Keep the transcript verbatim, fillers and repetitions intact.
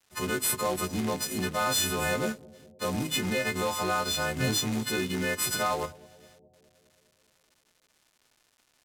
product verkoopt dat niemand in de basis wil hebben, dan moet je merk wel geladen zijn. Mensen moeten je merk vertrouwen.